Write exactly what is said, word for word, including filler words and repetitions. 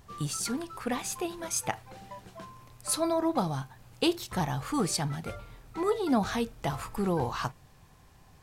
一緒に暮らしていました。そのロバは駅から風車まで麦の入った袋を運